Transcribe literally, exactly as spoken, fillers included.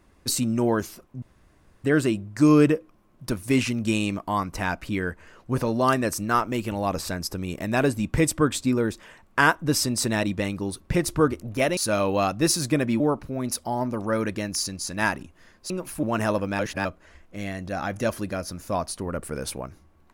C North, there's a good division game on tap here with a line that's not making a lot of sense to me, and that is the Pittsburgh Steelers at the Cincinnati Bengals. Pittsburgh getting, so uh, this is going to be four points on the road against Cincinnati. So for one hell of a matchup, and uh, I've definitely got some thoughts stored up for this one.